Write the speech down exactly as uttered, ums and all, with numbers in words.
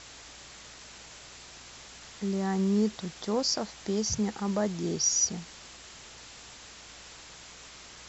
леонид утесов песня об одессе